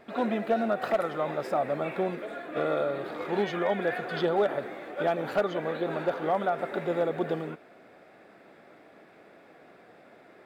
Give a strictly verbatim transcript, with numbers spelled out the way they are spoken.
يكون بإمكاننا نتخرج العملة الصعبة، ما نكون خروج العملة في اتجاه واحد، يعني نخرجوا من غير ما ندخلوا العملة. أعتقد هذا لابد من